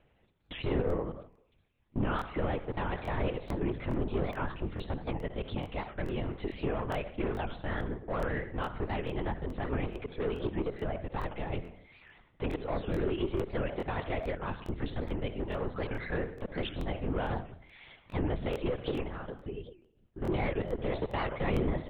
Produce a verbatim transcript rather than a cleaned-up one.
to not feel like without a tag, if somebody's coming to you and asking for something that they can't get from you, to feel like you're less than or not providing enough in some way. I think it's really easy to feel like the bad guy. I think it's also really easy to feel like the bad guy if you're asking for something that you know is going to hurt the person that you love. And this idea of getting out of the, the narrative that there's a bad guy in this